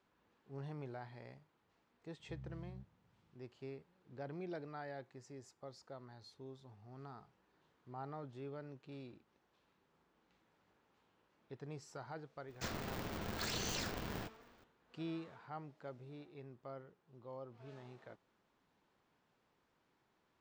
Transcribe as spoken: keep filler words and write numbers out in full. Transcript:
उन्हें मिला है किस क्षेत्र में? देखिए, गर्मी लगना या किसी स्पर्श का महसूस होना मानव जीवन की इतनी सहज परिघटना कि हम कभी इन पर गौर भी नहीं करते।